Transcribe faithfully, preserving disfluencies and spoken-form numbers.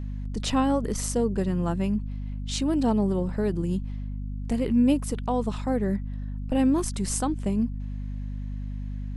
The child is so good and loving," she went on a little hurriedly, "that it makes it all the harder, but I must do something."